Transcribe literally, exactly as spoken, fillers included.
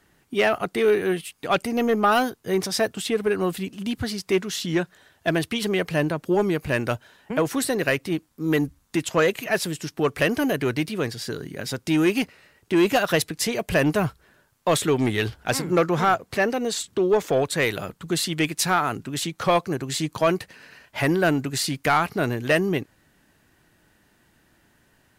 Ja, og det, er jo, og det er nemlig meget interessant, du siger det på den måde, fordi lige præcis det, du siger, at man spiser mere planter og bruger mere planter, mm. er jo fuldstændig rigtigt, men det tror jeg ikke, altså hvis du spurgte planterne, at det var det, de var interesseret i. Altså det er jo ikke, det er jo ikke at respektere planter og slå dem ihjel. Altså mm. når du har planternes store fortalere, du kan sige vegetaren, du kan sige kokkene, du kan sige grønthandlerne, du kan sige gartnerne, landmænd,